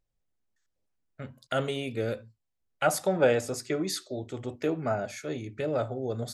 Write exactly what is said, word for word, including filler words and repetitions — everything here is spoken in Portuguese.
Amiga, as conversas que eu escuto do teu macho aí pela rua não